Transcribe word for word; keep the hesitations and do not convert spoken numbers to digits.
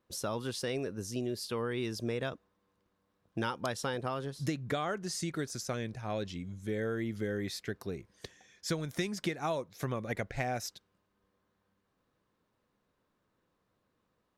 themselves are saying that the Xenu story is made up? Not by Scientologists? They guard the secrets of Scientology very, very strictly. So when things get out from a, like a past